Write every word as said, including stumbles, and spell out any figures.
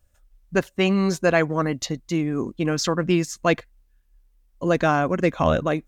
the things that I wanted to do, you know, sort of these like, like, uh, what do they call it? Like